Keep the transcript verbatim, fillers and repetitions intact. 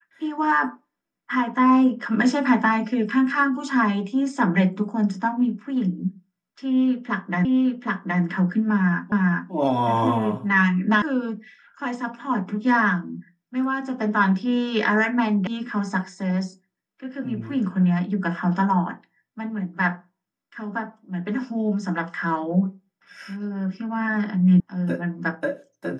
พี่ว่าภายใต้ไม่ใช่ภายใต้คือข้างๆผู้ชายที่สำเร็จทุกคนจะต้องมีผู้หญิงที่ผลักดันที่ผลักดันเขาขึ้นมามาอ๋อก็คือนางนางคือคอยซัพพอร์ตทุกอย่างไม่ว่าจะเป็นตอนที่ Iron Man ที่เขา success ก็คือมีอืมผู้หญิงคนเนี้ยอยู่กับเขาตลอดมันเหมือนแบบเขาแบบเหมือนเป็นโฮมสำหรับเขาเออพี่ว่าอันนี้เออแต่มันแบบแต่แต่